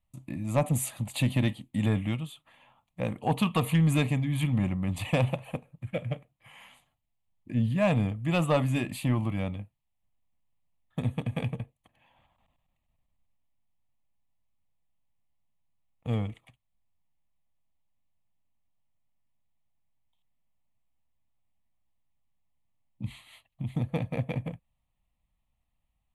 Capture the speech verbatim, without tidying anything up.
E, Zaten sıkıntı çekerek ilerliyoruz. Yani oturup da film izlerken de üzülmeyelim bence. Yani biraz daha bize şey olur yani. Evet.